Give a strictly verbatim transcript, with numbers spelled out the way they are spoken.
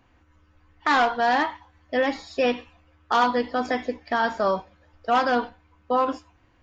However, the relationship of Constantine Castle to other forms